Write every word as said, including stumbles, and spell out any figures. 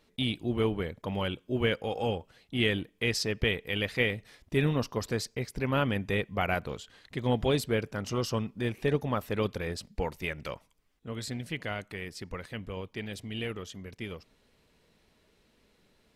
I V V, como el V O O y el S P L G, tienen unos costes extremadamente baratos, que como podéis ver tan solo son del cero coma cero tres por ciento. Lo que significa que si por ejemplo tienes mil euros invertidos